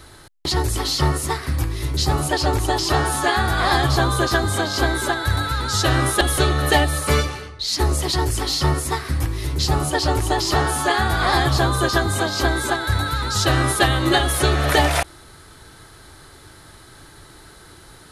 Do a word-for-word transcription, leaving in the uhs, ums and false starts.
Szansa, szansa, szansa, szansa, szansa, szansa, szansa, szansa, szansa, sukces. Szansa, szansa, szansa, szansa, szansa, szansa, szansa, szansa, szansa, szansa na sukces.